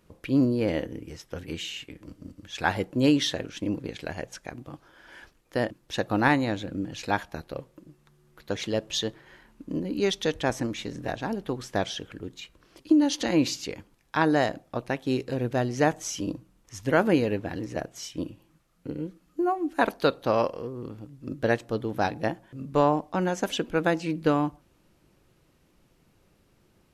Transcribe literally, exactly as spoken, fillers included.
opinie, jest to wieś szlachetniejsza, już nie mówię szlachecka, bo te przekonania, że szlachta to ktoś lepszy, jeszcze czasem się zdarza, ale to u starszych ludzi. I na szczęście, ale o takiej rywalizacji, zdrowej rywalizacji, no warto to brać pod uwagę, bo ona zawsze prowadzi do